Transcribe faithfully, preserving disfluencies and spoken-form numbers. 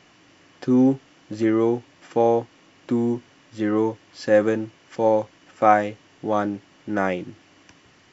two zero four two zero seven four five one nine